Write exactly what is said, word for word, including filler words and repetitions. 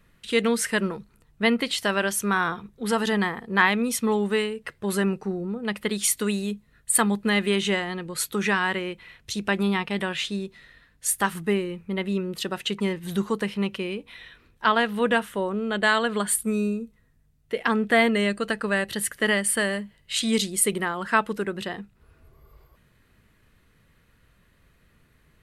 Ještě jednou shrnu. Vantage Towers má uzavřené nájemní smlouvy k pozemkům, na kterých stojí samotné věže nebo stožáry, případně nějaké další stavby, nevím, třeba včetně vzduchotechniky, ale Vodafone nadále vlastní ty antény jako takové, přes které se šíří signál. Chápu to dobře?